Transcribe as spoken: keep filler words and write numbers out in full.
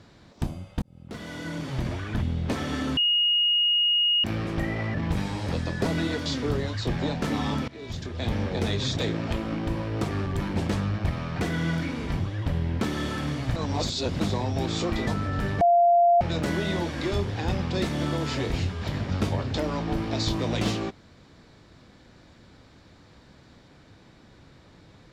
That the bloody experience of Vietnam is to end in a stalemate. It is almost certain in real give and take negotiation or terrible escalation.